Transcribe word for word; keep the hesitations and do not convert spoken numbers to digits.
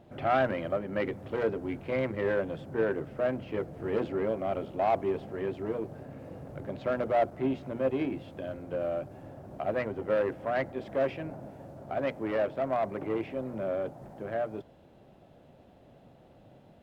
Timing, and let me make it clear that we came here in a spirit of friendship for Israel, not as lobbyists for Israel, a concern about peace in the Mideast. And uh, I think it was a very frank discussion. I think we have some obligation uh, to have this